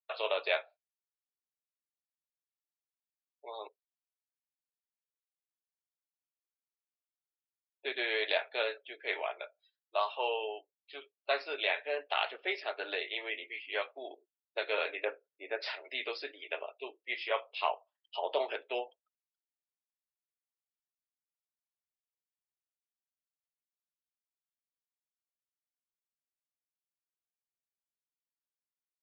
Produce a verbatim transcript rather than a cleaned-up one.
做到这样。嗯，对对对，两个人就可以玩了。然后就但是两个人打就非常的累，因为你必须要顾那个你的你的场地都是你的嘛，都必须要跑跑动很多。